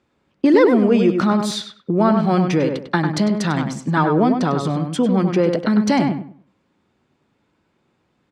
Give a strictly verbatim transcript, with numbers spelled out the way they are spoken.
eleven wey you count one hundred ten times na one thousand two hundred ten.